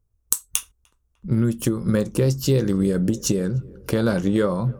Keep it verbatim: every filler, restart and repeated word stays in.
nucu med ki acel i wi abicel kelo aryo